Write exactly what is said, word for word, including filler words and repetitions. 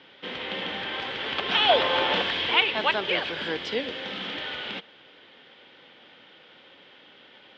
Hey, That's something you? for her, too.